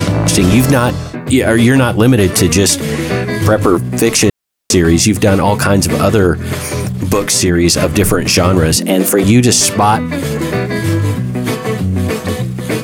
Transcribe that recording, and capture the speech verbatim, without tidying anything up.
You've not, you're not limited to just prepper fiction series. You've done all kinds of other book series of different genres, and for you to spot